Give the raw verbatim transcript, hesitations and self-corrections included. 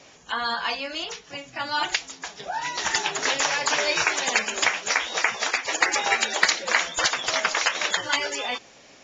Uh, Ayumi, please come up. Congratulations.